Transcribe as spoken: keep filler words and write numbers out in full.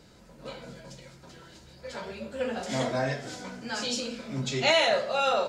Chapulín Colorado. No, nadie. No, sí. Un chico. Eh, oh.